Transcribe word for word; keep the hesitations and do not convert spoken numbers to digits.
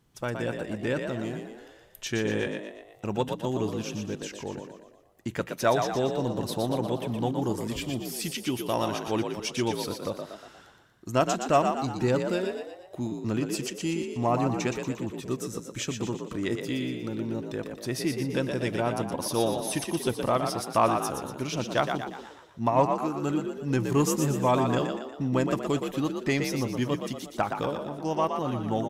Това е идеята. Идеята ми е, че работят много различни двете школи. И като цяло школата на Барселона работи много различно от всички останали школи почти в света. Значи там идеята е, нали, всички млади момчета, които отидат, се запишат, бъдат приети, нали, на тези процеси, един ден те да играят за Барселона. Всичко се прави с тази цел. Разбираш, на тях от малък, нали, невръстни едва ли не, в момента, в който отидат, те им се набиват тики-така в главата, нали, много